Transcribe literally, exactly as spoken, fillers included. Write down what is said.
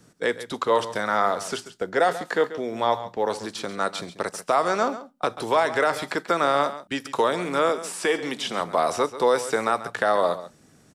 Ето тук е още една същата графика, по малко по-различен начин представена, а това е графиката на биткоин на седмична база, т.е. една такава